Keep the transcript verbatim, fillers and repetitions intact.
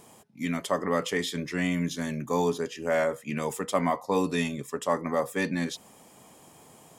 you know, talking about chasing dreams and goals that you have, you know, if we're talking about clothing, if we're talking about fitness,